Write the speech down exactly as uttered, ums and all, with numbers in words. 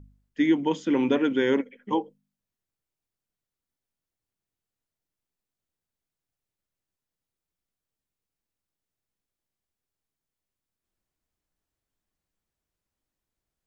تيجي تبص لمدرب زي يورجن كلوب.